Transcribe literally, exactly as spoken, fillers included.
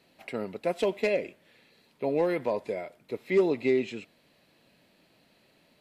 turn, but that's okay. Don't worry about that. The feeler gauge is